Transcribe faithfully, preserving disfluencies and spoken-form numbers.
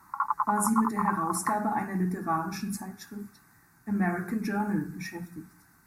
war sie mit der Herausgabe einer literarischen Zeitschrift, American Journal, beschäftigt.